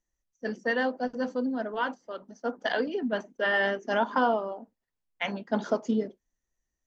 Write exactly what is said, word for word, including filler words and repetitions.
سلسلة وكذا فيلم ورا بعض، فاتبسطت قوي. بس آه، صراحة يعني كان خطير.